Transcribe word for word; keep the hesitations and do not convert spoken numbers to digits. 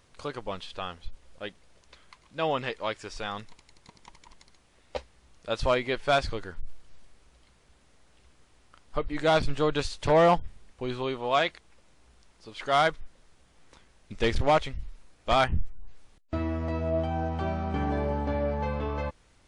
Click a bunch of times. Like, no one hate, likes this sound. That's why you get fast clicker. Hope you guys enjoyed this tutorial. Please leave a like, subscribe, and thanks for watching. Bye.